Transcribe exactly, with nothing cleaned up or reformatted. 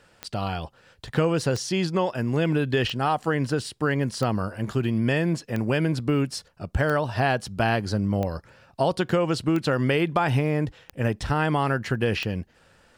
style. Tecovas has seasonal and limited edition offerings this spring and summer, including men's and women's boots, apparel, hats, bags, and more. All Tecovas boots are made by hand in a time-honored tradition.